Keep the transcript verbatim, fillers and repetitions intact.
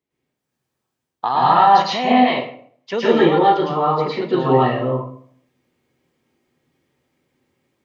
아, 책. 저도 영화도 좋아하고 책도 좋아해요.